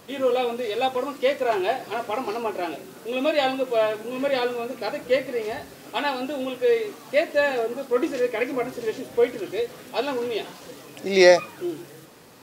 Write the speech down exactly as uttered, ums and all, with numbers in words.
ஹீரோலாம் வந்து எல்லா படமும் கேட்குறாங்க, ஆனால் படம் பண்ண மாட்டாங்க. உங்களை மாதிரி ஆளுங்க இப்போ உங்களை மாதிரி ஆளுங்க வந்து கதை கேட்குறீங்க, ஆனால் வந்து உங்களுக்கு கேட்ட வந்து ப்ரொடியூசர் கிடைக்க மாட்டேன்னு சில விஷயம் போயிட்டு இருக்கு. அதெல்லாம் உண்மையா? இல்லையே.